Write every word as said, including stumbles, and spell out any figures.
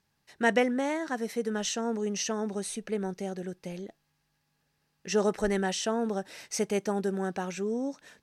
Ma belle-mère avait fait de ma chambre une chambre supplémentaire de l'hôtel. Je reprenais ma chambre, sept étangs de moins par jour,